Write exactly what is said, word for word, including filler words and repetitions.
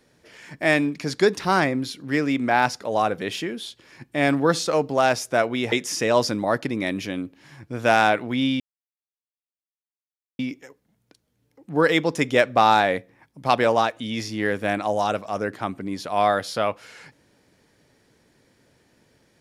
And because good times really mask a lot of issues. And we're so blessed that we have a sales and marketing engine that we we're able to get by probably a lot easier than a lot of other companies are. So